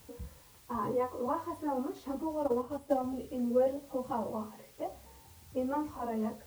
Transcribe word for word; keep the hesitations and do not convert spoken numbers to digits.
Яг угаахаас өмнө шампугаар угаахаас өмнө энэ үгээр хуухаа угаах хэрэгтэй. Энэ маань болохоор яг